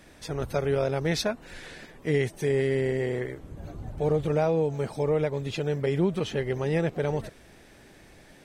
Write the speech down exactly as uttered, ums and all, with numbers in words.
Ya no está arriba de la mesa. Este, por otro lado, mejoró la condición en Beirut, o sea que mañana esperamos